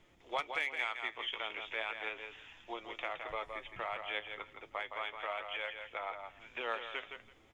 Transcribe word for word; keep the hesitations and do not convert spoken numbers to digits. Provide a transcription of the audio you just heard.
One thing uh, people should understand is when we talk about these projects, the, the pipeline projects, uh, there are certain